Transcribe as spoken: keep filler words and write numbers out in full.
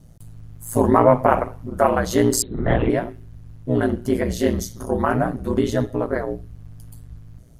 Formava part de la gens Mèlia, una antiga gens romana d'origen plebeu.